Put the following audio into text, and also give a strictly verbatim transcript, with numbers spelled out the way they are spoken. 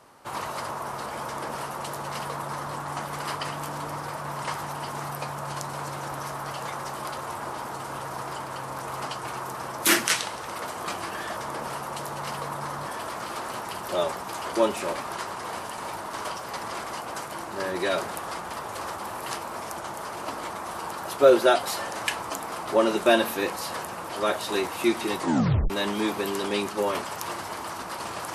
Well, one shot. There you go. I suppose that's one of the benefits of actually shooting it and then moving the main point.